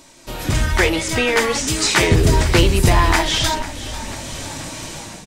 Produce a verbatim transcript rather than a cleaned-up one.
Britney Spears to Baby Bash.